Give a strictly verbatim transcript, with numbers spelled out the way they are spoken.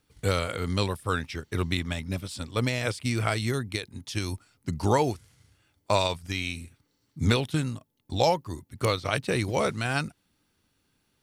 uh, Miller Furniture. It'll be magnificent. Let me ask you how you're getting to the growth of the Milton Law Group, because I tell you what, man,